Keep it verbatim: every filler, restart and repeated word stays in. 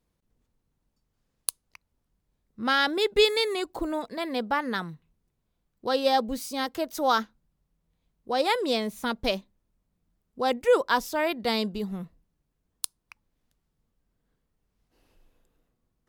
Maame bi ne ne kunu ne ne ba nam. Wɔyɛ abusua ketewa. Wɔyɛ mmeɛnsa pɛ. Wɔaduru asɔredan bi ho.